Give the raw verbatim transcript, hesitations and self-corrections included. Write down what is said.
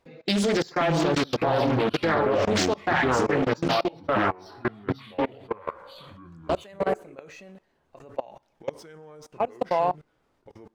easily described as a small, there are crucial facts in this model. Let's analyze the motion of the ball. Let's analyze the How does the ball